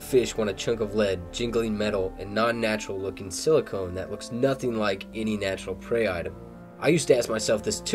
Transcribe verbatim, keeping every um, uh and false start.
fish want a chunk of lead, jingling metal, and non-natural looking silicone that looks nothing like any natural prey item. I used to ask myself this too.